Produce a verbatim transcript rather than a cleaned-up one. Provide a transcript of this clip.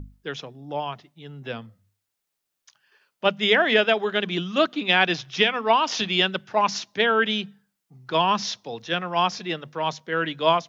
There's a lot in them. But the area that we're going to be looking at is generosity and the prosperity gospel. Generosity and the prosperity gospel.